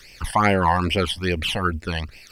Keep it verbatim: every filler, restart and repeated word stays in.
firearms as the absurd thing.